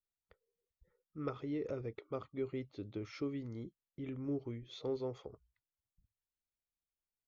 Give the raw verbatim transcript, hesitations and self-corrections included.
Marié avec Marguerite de Chauvigny, il mourut sans enfant.